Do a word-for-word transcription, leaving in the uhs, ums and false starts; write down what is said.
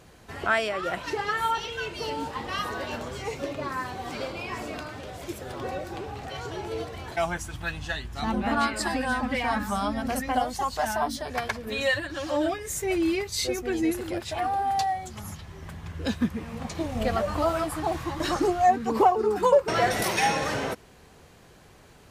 Ay, ay, ay. É o restante pra gente aí, tá? Pronto, chegamos na van. Tá esperando só o pessoal chegar de vez. Onde você ia? Tinha o presente aqui atrás. Aquela coisa. Eu tô com a urubu.